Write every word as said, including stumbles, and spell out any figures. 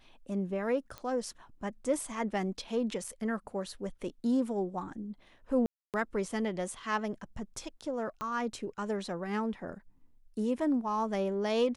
in very close but disadvantageous intercourse with the evil one, who represented as having a particular eye to others around her, even while they laid